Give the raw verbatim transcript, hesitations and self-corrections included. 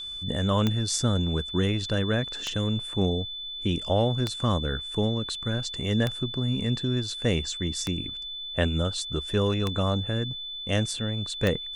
And on his Son with rays direct shone full, he all his Father full expressed ineffably into his face received, and thus the filial Godhead answering spake,